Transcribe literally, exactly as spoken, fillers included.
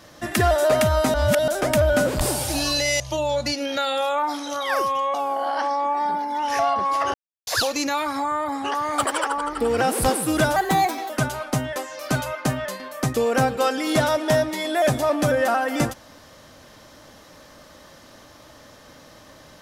어딨나? 어디나? तोरा ससुरा में तोरा गलिया में मिले हम आई।